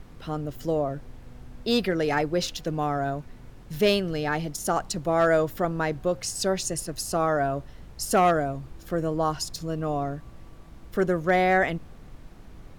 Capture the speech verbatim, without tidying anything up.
upon the floor. Eagerly I wished the morrow. Vainly I had sought to borrow from my book surcease of sorrow, sorrow for the lost Lenore, for the rare and